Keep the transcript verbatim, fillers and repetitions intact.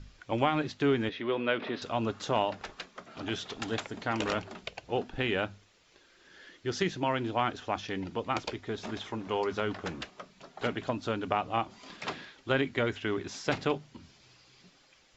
And while it's doing this, you will notice on the top, I'll just lift the camera up here, you'll see some orange lights flashing, but that's because this front door is open. Don't be concerned about that. Let it go through its setup.